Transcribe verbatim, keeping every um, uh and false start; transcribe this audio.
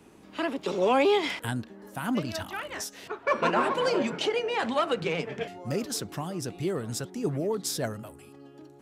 Out of a DeLorean? And Family Ties. Monopoly? Are you kidding me? I'd love a game. Made a surprise appearance at the awards ceremony.